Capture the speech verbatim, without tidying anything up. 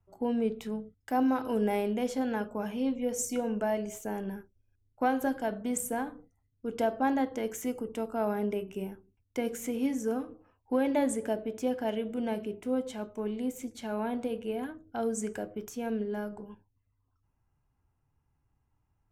kumi tu kama unaendesha, na kwa hivyo sio mbali sana. Kwanza kabisa utapanda teksi kutoka Wandegea. Teksi hizo huenda zikapitia karibu na kituo cha polisi cha Wandegea au zikapitia Mulago.